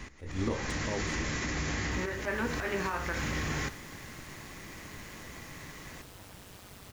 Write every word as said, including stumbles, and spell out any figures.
Lot of. Вертолет аллигатор.